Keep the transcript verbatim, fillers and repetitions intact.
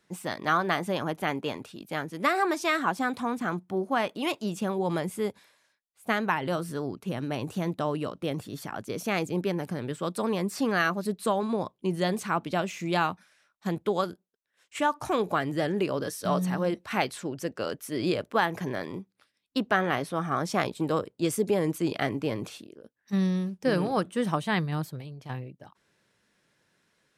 生，然后男生也会站电梯这样子。但他们现在好像通常不会，因为以前我们是三百六十五天每天都有电梯小姐，现在已经变得可能比如说周年庆啦，或是周末你人潮比较需要很多需要控管人流的时候才会派出这个职业、嗯、不然可能一般来说好像现在已经都也是变成自己按电梯了。嗯，对，嗯、我就好像也没有什么印象遇到。